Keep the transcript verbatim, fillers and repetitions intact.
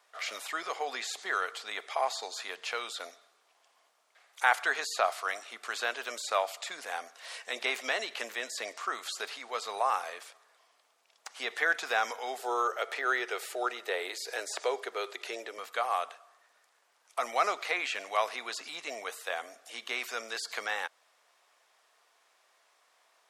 through the Holy Spirit to the apostles he had chosen. After his suffering, he presented himself to them and gave many convincing proofs that he was alive. He appeared to them over a period of forty days and spoke about the kingdom of God. On one occasion, while he was eating with them, he gave them this command: